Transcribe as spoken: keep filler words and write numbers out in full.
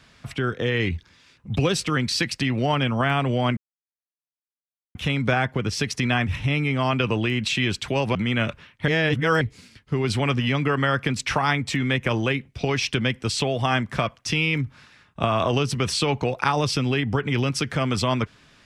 After a blistering sixty-one in round one, came back with a sixty-nine, hanging on to the lead. She is twelve. Amina Herrera, who is one of the younger Americans trying to make a late push to make the Solheim Cup team. Uh, Elizabeth Sokol, Allison Lee, Brittany Lincecum is on the